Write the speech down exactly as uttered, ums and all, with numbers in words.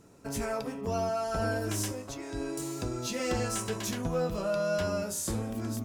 That's how it was, just the two of us.